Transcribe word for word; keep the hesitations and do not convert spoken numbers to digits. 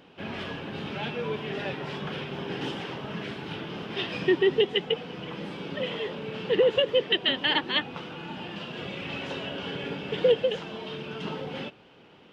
Grab it with your legs.